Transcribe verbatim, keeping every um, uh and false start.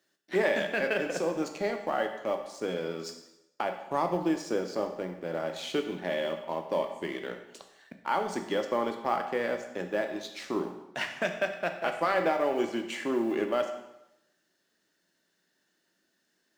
Yeah, and, and so this campfire cup says, I probably said something that I shouldn't have on Thought Feeder. I was a guest on this podcast, and that is true. I find not only is it true in my